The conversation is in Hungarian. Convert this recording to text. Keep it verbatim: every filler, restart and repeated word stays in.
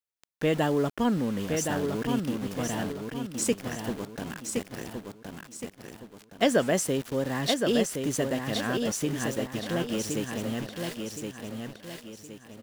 Például a Pannonia szálló régi udvarán sziklát fogott a napszemre. Ez a veszélyforrás évtizedeken át a színház egyik legérzékenyebb